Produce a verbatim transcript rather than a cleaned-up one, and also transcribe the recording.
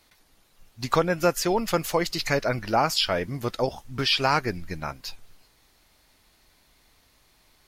Die Kondensation von Feuchtigkeit an Glasscheiben wird auch Beschlagen genannt.